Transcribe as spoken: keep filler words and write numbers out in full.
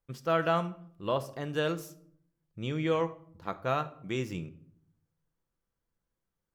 Amsterdam, Los Angeles, New York, Dhaka, Beijing